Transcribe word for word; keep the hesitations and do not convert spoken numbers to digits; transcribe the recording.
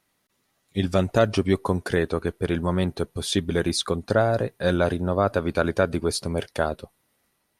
Il vantaggio più concreto che per il momento è possibile riscontrare è la rinnovata vitalità di questo mercato.